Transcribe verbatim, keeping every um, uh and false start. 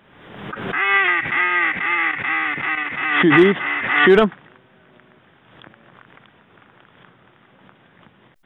Shoot these. Shoot them.